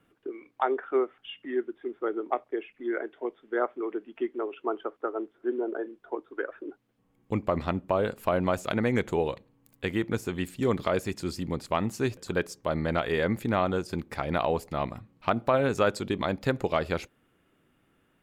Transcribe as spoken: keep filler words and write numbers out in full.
im Angriffsspiel bzw. im Abwehrspiel ein Tor zu werfen oder die gegnerische Mannschaft daran zu hindern, ein Tor zu werfen. Und beim Handball fallen meist eine Menge Tore. Ergebnisse wie vierunddreißig zu siebenundzwanzig, zuletzt beim Männer-E M-Finale, sind keine Ausnahme. Handball sei zudem ein temporeicher Sport.